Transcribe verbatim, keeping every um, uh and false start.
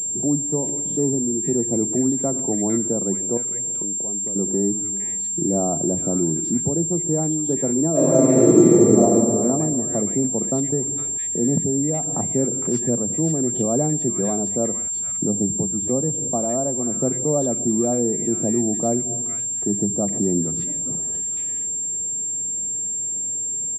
impulso desde el Ministerio de Salud Pública como ente rector en cuanto a lo que es la, la salud. Y por eso se han determinado el programa y nos pareció importante en ese día hacer ese resumen, ese balance que van a hacer los expositores para dar a conocer toda la actividad de, de salud bucal que se está haciendo.